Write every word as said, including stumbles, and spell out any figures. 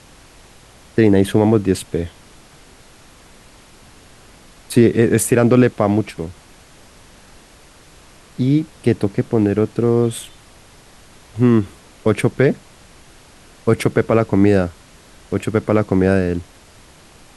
Trina y sumamos diez p. Sí, e- es tirándole pa mucho. Y que toque poner otros hmm, ocho p. ocho p para la comida. ocho p para la comida de él.